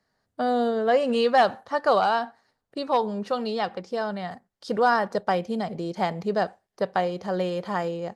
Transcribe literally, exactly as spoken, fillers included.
เออแล้วอย่างนี้แบบถ้าเกิดว่าพี่พงษ์ช่วงนี้อยากไปเที่ยวเนี่ยคิดว่าจะไปที่ไหนดีแทนที่แบบจะไปทะเลไทยอ่ะ